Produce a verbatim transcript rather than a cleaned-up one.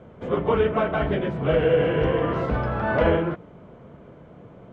We'll put it right back in its place. When